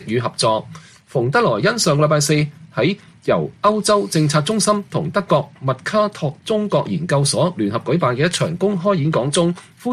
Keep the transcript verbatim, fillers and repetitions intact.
與合作。馮德萊恩上個禮拜四喺由歐洲政策中心同德國麥卡托中國研究所聯合舉辦嘅一場公開演講中，